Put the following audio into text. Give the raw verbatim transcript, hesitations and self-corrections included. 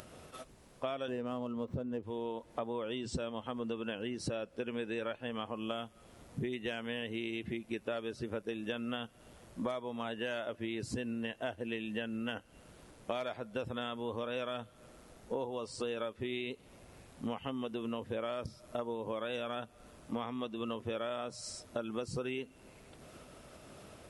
قال الإمام المصنف أبو عيسى محمد بن عيسى الترمذي رحمه الله في جامعه في كتاب صفة الجنة باب ما جاء في سن أهل الجنة قال حدثنا أبو هريرة وهو الصيرفي محمد بن فراس أبو هريرة محمد بن فراس البصري